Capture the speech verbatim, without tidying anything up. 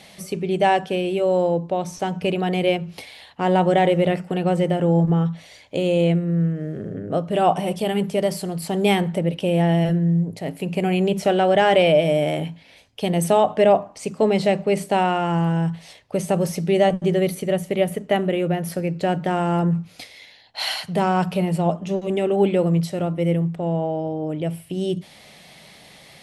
possibilità che io possa anche rimanere a lavorare per alcune cose da Roma. Ehm, però eh, chiaramente io adesso non so niente perché ehm, cioè, finché non inizio a lavorare, eh, che ne so, però siccome c'è questa, questa possibilità di doversi trasferire a settembre, io penso che già da, da, che ne so, giugno-luglio comincerò a vedere un po' gli affitti